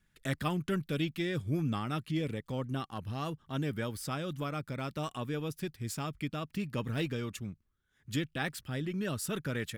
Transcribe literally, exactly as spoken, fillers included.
Accountant તરીકે, હું નાણાકીય રેકોર્ડના અભાવ અને વ્યવસાયો દ્વારા કરાતા અવ્યવસ્થિત હિસાબ કિતાબથી ગભરાઈ ગયો છું, જે ટેક્સ ફાઇલિંગને અસર કરે છે.